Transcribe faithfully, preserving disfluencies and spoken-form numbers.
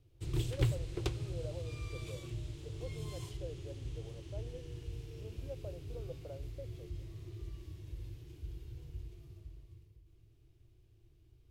Primero apareció el sonido de la voz del interior, después de una cita de Clarín de Buenos Aires, y un día aparecieron los franceses.